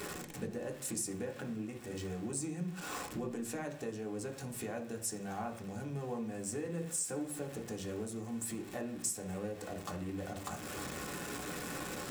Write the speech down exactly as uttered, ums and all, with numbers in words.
بدأت في سباق لتجاوزهم، وبالفعل تجاوزتهم في عدة صناعات مهمة، وما زالت سوف تتجاوزهم في السنوات القليلة القادمة.